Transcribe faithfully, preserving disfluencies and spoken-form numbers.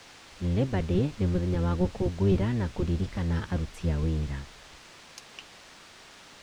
Labour Day nĩ mũthenya wa gũkũngũĩra na kũririkana aruti a wĩra.